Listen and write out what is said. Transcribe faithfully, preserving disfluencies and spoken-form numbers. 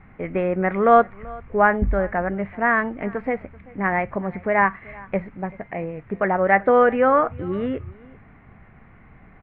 de Merlot, cuánto de Cabernet Franc. Entonces, nada, es como si fuera es más, eh, tipo laboratorio y